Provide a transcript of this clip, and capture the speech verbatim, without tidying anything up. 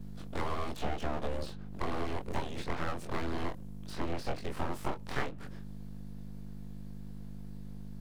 uh, J Jordans, uh, they used to have uh, say a sixty-four foot tape